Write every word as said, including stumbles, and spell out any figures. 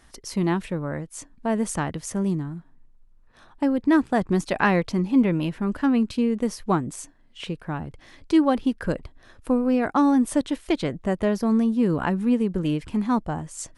soon afterwards, by the side of Selina. "I would not let Mister Ireton hinder me from coming to you this once," she cried, "do what he could, for we are all in such a fidget that there's only you I really believe can help us.